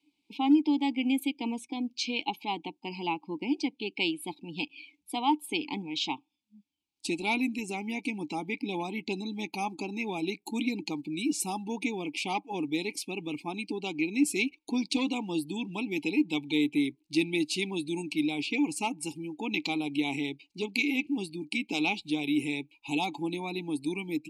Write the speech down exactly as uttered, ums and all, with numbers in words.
तूफानी तोदा गिरने से कम से कम छह अफराद दबकर हलाक हो गए जबकि कई जख्मी हैं। सवात से अनवर शाह। चित्राल इंतजामिया के मुताबिक लवारी टनल में काम करने वाली कुरियन कंपनी सांबो के वर्कशॉप और बैरिक्स पर बर्फानी तोदा गिरने से कुल चौदह मजदूर मलबे तले दब गए थे, जिनमें छह मजदूरों की लाशें और सात जख्मियों को निकाला गया है, जबकि एक मजदूर की तलाश जारी है। हलाक होने वाले मजदूरों में